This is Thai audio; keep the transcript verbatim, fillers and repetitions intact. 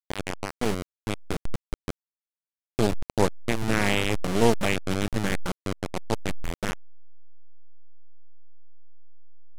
ผลยังไงของโลกใบนี้ใช่ไหมครับ